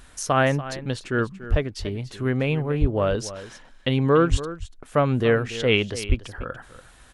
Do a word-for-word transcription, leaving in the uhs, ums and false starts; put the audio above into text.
signed Mister Peggotty to remain where he was, and emerged from their shade to speak to her.